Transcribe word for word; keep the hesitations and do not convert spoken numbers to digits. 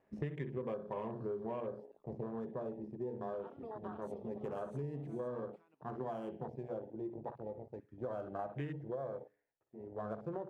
Tu sais que tu vois, bah, par exemple, moi, quand maman n'est pas décédée, elle m'a, c'est une personne qu'elle a appelé, tu vois, un jour elle pensait, elle voulait qu'on parte en vacances avec plusieurs, elle m'a appelé, tu vois, et, ou inversement,